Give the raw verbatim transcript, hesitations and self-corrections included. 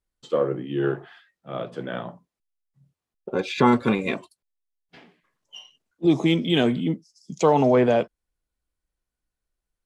start of the year uh, to now. Uh, Sean Cunningham. Luke, you, you know, you throwing away that